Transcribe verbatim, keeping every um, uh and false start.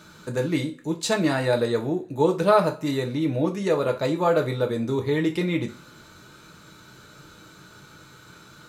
ದಲ್ಲಿ ಉಚ್ಛ ನ್ಯಾಯಾಲಯವು ಗೋಧ್ರಾ ಹತ್ಯೆಯಲ್ಲಿ ಮೋದಿಯವರ ಕೈವಾಡವಿಲ್ಲವೆಂದು ಹೇಳಿಕೆ ನೀಡಿತು.